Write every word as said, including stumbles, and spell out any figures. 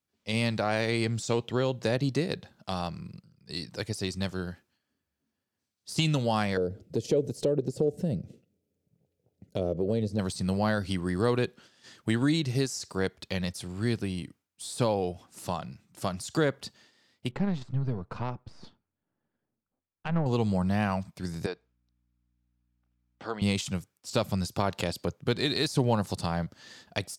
And I am so thrilled that he did. Um, like I say, he's never seen The Wire, the show that started this whole thing. Uh, but Wayne has never seen The Wire. He rewrote it. We read his script, and it's really so fun. Fun script. He kind of just knew there were cops. I know a little more now through the permeation of stuff on this podcast, but but it, it's a wonderful time. I